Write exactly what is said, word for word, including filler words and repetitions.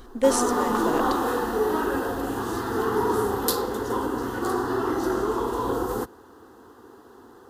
This is my flat.